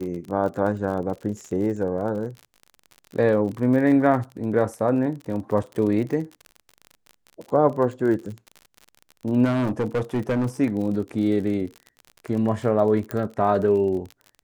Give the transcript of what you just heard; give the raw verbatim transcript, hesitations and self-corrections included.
vai atrás da, da princesa lá, né? É, o primeiro é engra- engraçado, né? Tem um plot Twitter. Qual é o prostituta? Não, tem um plot Twitter no segundo, que ele que mostra lá o encantado